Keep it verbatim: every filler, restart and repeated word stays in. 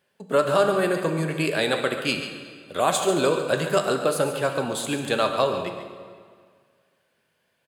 ప్రధానమైన కమ్యూనిటీ అయినప్పటికీ, రాష్ట్రంలో అధిక అల్పసంఖ్యాక ముస్లిం జనాభా ఉంది.